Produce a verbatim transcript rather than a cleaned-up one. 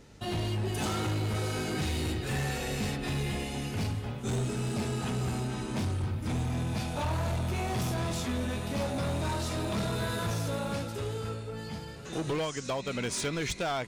O blog Dalton Americano está